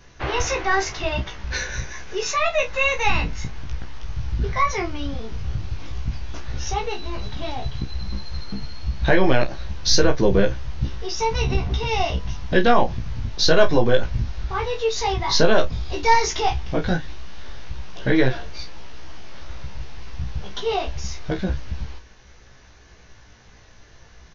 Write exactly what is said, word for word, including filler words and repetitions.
Yes, it does kick. You said it didn't. You guys are mean. You said it didn't kick. Hang on a minute. Sit up a little bit. You said it didn't kick. It don't. Sit up a little bit. Why did you say that? Sit up. It does kick. Okay. There you go. It kicks. Okay.